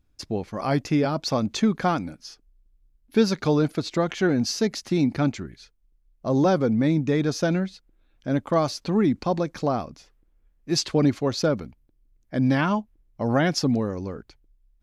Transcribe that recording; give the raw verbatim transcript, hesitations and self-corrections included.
responsible for I T ops on two continents, physical infrastructure in sixteen countries, eleven main data centers, and across three public clouds. It's twenty-four seven. And now, a ransomware alert.